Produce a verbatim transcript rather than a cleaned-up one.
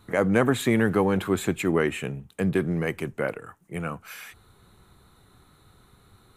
I've never seen her go into a situation and didn't make it better, you know.